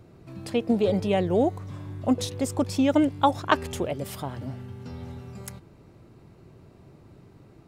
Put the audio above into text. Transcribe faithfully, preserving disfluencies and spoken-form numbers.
Treten wir in Dialog und diskutieren auch aktuelle Fragen.